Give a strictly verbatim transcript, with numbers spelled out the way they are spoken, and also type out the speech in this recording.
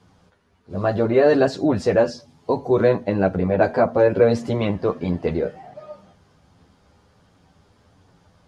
La mayoría de las úlceras ocurren en la primera capa del revestimiento interior.